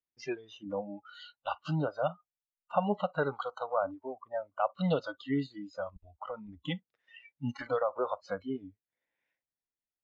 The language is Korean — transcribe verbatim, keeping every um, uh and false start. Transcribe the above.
윈슬렛이 너무 나쁜 여자? 파무 파탈은 그렇다고 아니고 그냥 나쁜 여자, 기회주의자 뭐 그런 느낌이 들더라고요, 갑자기.